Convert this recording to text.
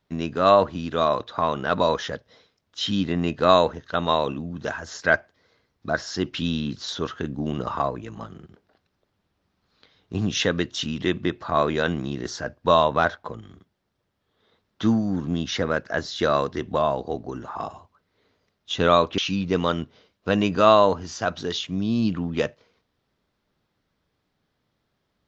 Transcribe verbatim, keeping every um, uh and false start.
نگاهی را تا نباشد تیر نگاه غم آلود حسرت بر سپید سرخ گونه های من. این شب تیره به پایان میرسد، باور کن. دور می شود از یاد باغ و گلها، چرا که شیدمان و نگاه سبزش می روید